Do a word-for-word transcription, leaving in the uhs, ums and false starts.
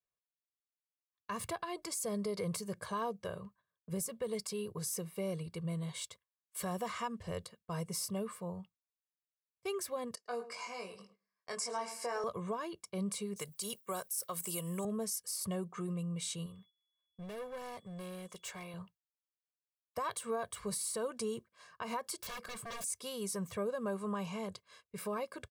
After I'd descended into the cloud, though, visibility was severely diminished, further hampered by the snowfall. Things went okay until I fell right into the deep ruts of the enormous snow grooming machine, nowhere near the trail. That rut was so deep I had to take off my skis and throw them over my head before I could